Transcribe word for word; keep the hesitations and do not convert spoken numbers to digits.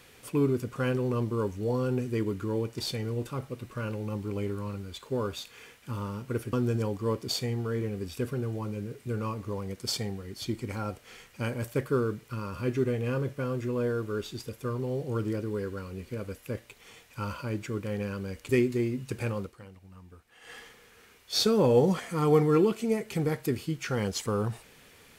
fluid with a Prandtl number of one, they would grow at the same, and we'll talk about the Prandtl number later on in this course, uh, but if it's one, then they'll grow at the same rate, and if it's different than one, then they're not growing at the same rate. So you could have a, a thicker uh, hydrodynamic boundary layer versus the thermal, or the other way around. You could have a thick uh, hydrodynamic. They, they depend on the Prandtl number. So uh, when we're looking at convective heat transfer,